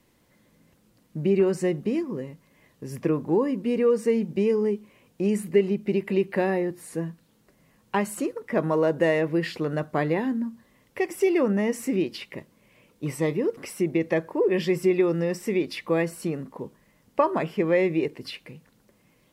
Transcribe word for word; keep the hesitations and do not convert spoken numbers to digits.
Береза белая с другой березой белой издали перекликаются. Осинка молодая вышла на поляну, как зеленая свечка, и зовет к себе такую же зеленую свечку осинку, помахивая веточкой.